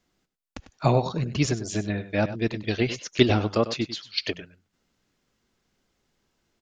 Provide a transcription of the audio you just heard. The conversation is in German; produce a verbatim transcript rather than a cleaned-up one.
Auch in diesem Sinne werden wir dem Bericht Ghilardotti zustimmen.